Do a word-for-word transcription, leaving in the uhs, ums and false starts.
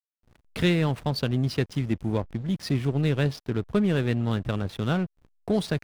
Créée en France à l'initiative des pouvoirs publics, ces journées restent le premier événement international consacré